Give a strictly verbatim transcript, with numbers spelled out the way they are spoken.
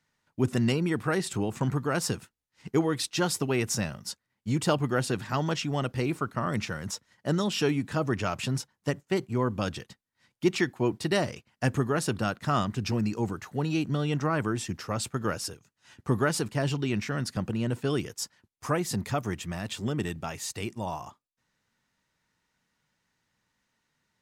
with the Name Your Price tool from Progressive. It works just the way it sounds. You tell Progressive how much you want to pay for car insurance, and they'll show you coverage options that fit your budget. Get your quote today at Progressive dot com to join the over twenty-eight million drivers who trust Progressive. Progressive Casualty Insurance Company and Affiliates. Price and coverage match limited by state law.